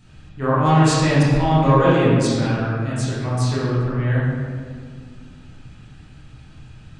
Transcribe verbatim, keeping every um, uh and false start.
Your honor stands pawned already in this matter, answered Monsieur le Premier.